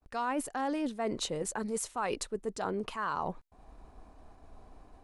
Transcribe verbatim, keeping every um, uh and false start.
Guy's early adventures and his fight with the Dun Cow.